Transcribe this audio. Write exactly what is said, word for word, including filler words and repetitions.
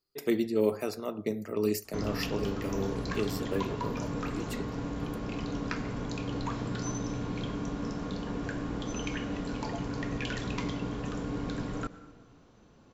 The video has not been released commercially, though is available on YouTube.